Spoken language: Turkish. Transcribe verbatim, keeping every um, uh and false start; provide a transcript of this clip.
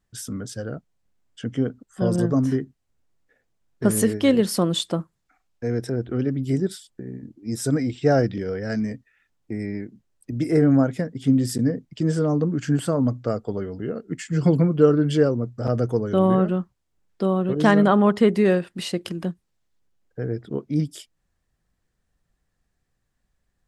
mesela. Çünkü fazladan Evet. bir Pasif gelir e, sonuçta. evet, evet, öyle bir gelir e, insanı ihya ediyor. Yani e, bir evim varken ikincisini, ikincisini aldım, üçüncüsü almak daha kolay oluyor. Üçüncü oldu mu dördüncüyü almak daha da kolay oluyor. Doğru. Doğru. O Kendini yüzden amorti ediyor bir şekilde. evet, o ilk